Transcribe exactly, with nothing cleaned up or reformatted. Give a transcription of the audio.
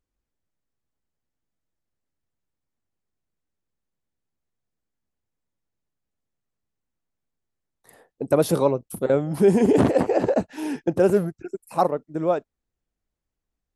انت ماشي غلط، فاهم؟ انت لازم انت لازم تتحرك دلوقتي.